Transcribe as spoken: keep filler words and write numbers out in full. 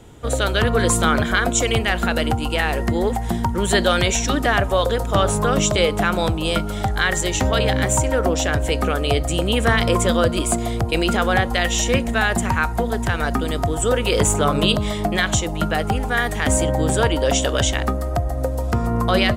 استاندار گلستان همچنین در خبری دیگر گفت روز دانشجو در واقع پاسداشت تمامی ارزش‌های اصیل روشنفکرانه دینی و اعتقادی است که می‌تواند در شکل و تحقق تمدن بزرگ اسلامی نقش بی‌بدیل و تاثیرگذاری داشته باشد. آیت